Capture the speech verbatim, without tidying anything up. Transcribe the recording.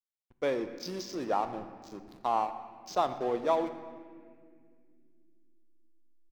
被稽事衙门指他散播妖言。